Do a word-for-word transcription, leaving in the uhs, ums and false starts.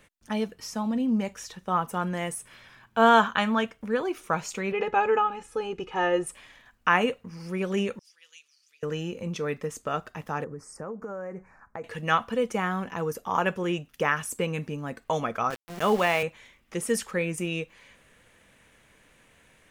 I have so many mixed thoughts on this. Uh, I'm like really frustrated about it, honestly, because I really, really, really enjoyed this book. I thought it was so good. I could not put it down. I was audibly gasping and being like, oh my God, no way. This is crazy.